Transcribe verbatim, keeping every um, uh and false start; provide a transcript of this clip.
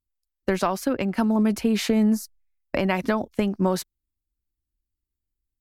There's also income limitations. And I don't think most